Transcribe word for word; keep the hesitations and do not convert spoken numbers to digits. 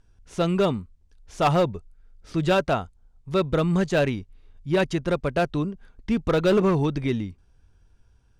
संगम, साहब, सुजाता व ब्रह्मचारी या चित्रपटातून ती प्रगल्भ होत गेली.